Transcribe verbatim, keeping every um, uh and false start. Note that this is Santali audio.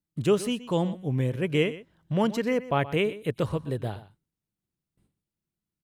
ᱡᱳᱥᱤ ᱠᱚᱢ ᱩᱢᱮᱨ ᱨᱮᱜᱮ ᱢᱚᱧᱪᱚ ᱨᱮ ᱯᱟᱴᱷ ᱮ ᱮᱛᱚᱦᱚᱵ ᱞᱮᱫᱟ ᱾